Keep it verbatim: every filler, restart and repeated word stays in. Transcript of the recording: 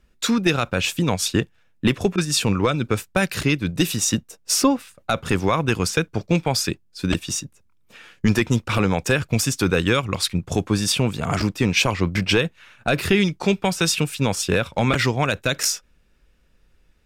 tout dérapage financier, les propositions de loi ne peuvent pas créer de déficit, sauf à prévoir des recettes pour compenser ce déficit. Une technique parlementaire consiste d'ailleurs, lorsqu'une proposition vient ajouter une charge au budget, à créer une compensation financière en majorant la taxe